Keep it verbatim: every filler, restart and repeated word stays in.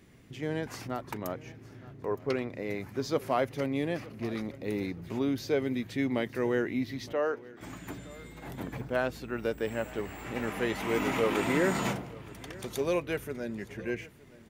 Units, not too much. So we're putting a, this is a five ton unit, getting a Blue seventy-two Micro Air Easy Start. The capacitor that they have to interface with is over here. So it's a little different than your traditional